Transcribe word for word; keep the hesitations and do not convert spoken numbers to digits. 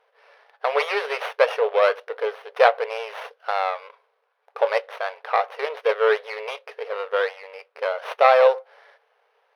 And we use these special words because the Japanese um, comics and cartoons, they're very unique. They have a very unique uh, style.